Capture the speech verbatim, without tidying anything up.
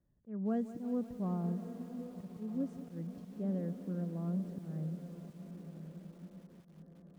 There was no applause, but they whispered together for a long time.